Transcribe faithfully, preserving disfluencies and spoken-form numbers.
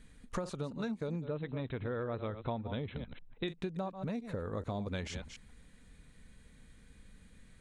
President Lincoln designated her as a combination. It did not make her a combination.